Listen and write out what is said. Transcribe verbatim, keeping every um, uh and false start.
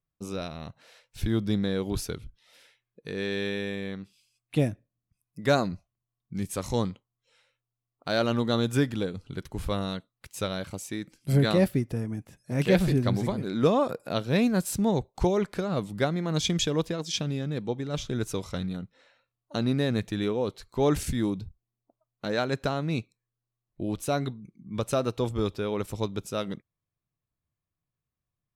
זה הפיוד עם רוסב. כן. גם, ניצחון. היה לנו גם את זיגלר, לתקופה קצרה יחסית. וכיפית, האמת. כיפית, כמובן. לא, הריין עצמו, כל קרב, גם עם אנשים שלא תיארתי שאני אענה, בובי לשלי לצורך העניין. אני נהניתי לראות, כל פיוד היה לטעמי. הוא הוצג בצד הטוב ביותר, או לפחות בצד